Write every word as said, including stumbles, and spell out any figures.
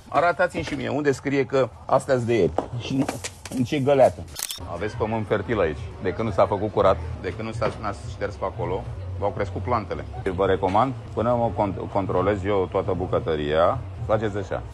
Aratați-mi și mie unde scrie că astea-s de ieri și în ce găleată. Aveți pământ fertil aici. De când nu s-a făcut curat, de când nu s-a șters pe acolo, v-au crescut plantele. Vă recomand, până mă controlez eu toată bucătăria, faceți așa.